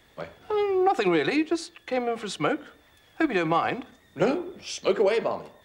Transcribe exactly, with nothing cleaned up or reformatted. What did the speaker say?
Why? Um, nothing really. Just came in for a smoke. Hope you don't mind. No, smoke away, Barney.